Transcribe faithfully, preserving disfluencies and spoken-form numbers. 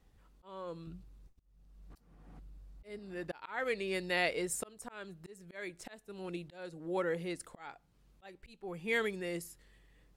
Um, and the, the irony in that is sometimes this very testimony does water his crop. Like, people hearing this